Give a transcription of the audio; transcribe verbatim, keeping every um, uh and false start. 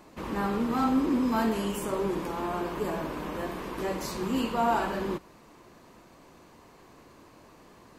ನಮ್ಮಮ್ಮನಿ ಸೌಭಾಗ್ಯದ Lakshmi ಬಾರನು.